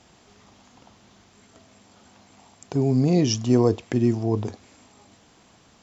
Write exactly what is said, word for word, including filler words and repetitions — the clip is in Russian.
ты умеешь делать переводы